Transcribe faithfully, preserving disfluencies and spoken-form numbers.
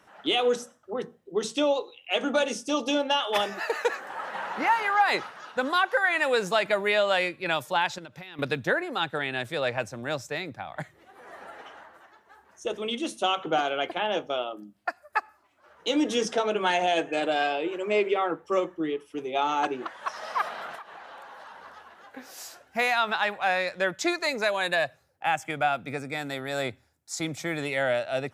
Yeah, we're we're we're still everybody's still doing that one. Yeah, you're right. The Macarena was like a real like you know flash in the pan, but the dirty Macarena I feel like had some real staying power. Seth, when you just talk about it, I kind of um, images come into my head that uh, you know maybe aren't appropriate for the audience. Hey, um, I, I, there are two things I wanted to ask you about because again they really seem true to the era. Uh, the